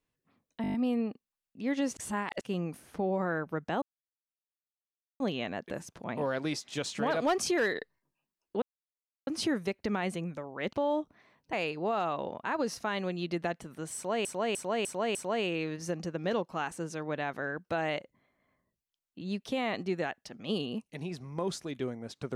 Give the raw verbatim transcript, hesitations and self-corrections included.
I mean, you're just asking for rebellion at this point. Or at least just straight up. Once you're, once you're victimizing the ritual, hey, whoa, I was fine when you did that to the slave, slave, slave, slave, slaves and to the middle classes or whatever, but you can't do that to me. And he's mostly doing this to the